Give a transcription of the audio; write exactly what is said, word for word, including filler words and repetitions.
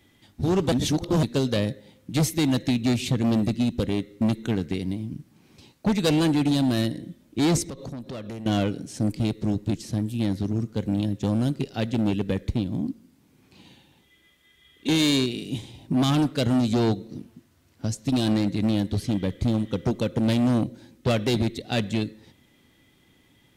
ਹੋਰ ਬੰਦੂਕ ਤੋਂ ਨਿਕਲਦਾ ਹੈ जिस के नतीजे शर्मिंदगी भरे निकलते हैं। कुछ गल्लां जिहड़ियां मैं इस पक्षों तुहाडे नाल संखेप रूप में सांझियां जरूर करनियां चाहुंदा कि अज मिल बैठे हो। ये मान करन योग हस्तियां ने जिन्नियां तुसीं बैठे हो, घट्टो घट्ट मैनूं तुहाडे विच अज